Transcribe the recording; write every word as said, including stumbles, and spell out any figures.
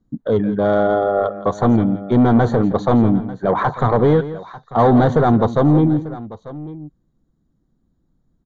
ال- بصمم اما مثلا بصمم لوحات كهربيه، او مثلا بصمم